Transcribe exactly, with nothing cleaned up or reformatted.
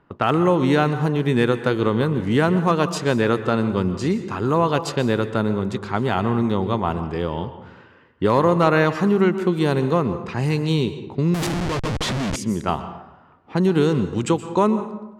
달러 위안 환율이 내렸다 그러면 위안화 가치가 내렸다는 건지 달러화 가치가 내렸다는 건지 감이 안 오는 경우가 많은데요. 여러 나라의 환율을 표기하는 건 다행히 공통과 법칙이 있습니다. 환율은 무조건